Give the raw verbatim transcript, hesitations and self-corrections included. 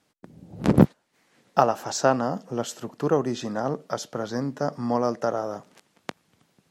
A la façana, l'estructura original es presenta molt alterada.